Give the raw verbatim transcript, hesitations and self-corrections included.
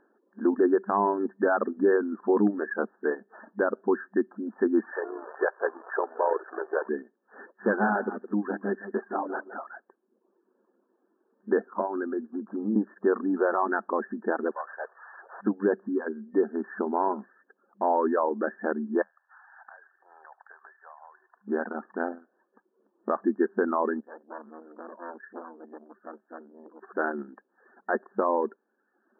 لوله تانک در گل فرو نشسته، در پشت کیسه شنی جسدی چون باش زده. چقدر صورتش رسالت دارد. دهقان مکزیکی نیست که ریورا نقاشی کرده باشد. صورتی از ده شماست. آیا بشریت از این نقطه به جاهای دیگر رفته است؟ وقتی که سه نارنجک مردان در آشیانه مسلسل می‌گفتند، اجساد